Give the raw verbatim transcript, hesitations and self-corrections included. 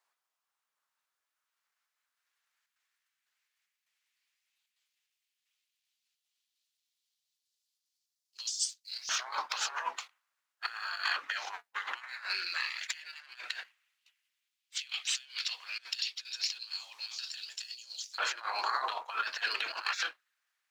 في محافظة وكل ترم ليه مناسب